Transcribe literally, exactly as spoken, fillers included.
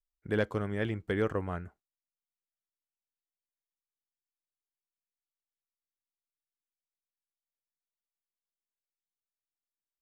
de la economía del Imperio Romano.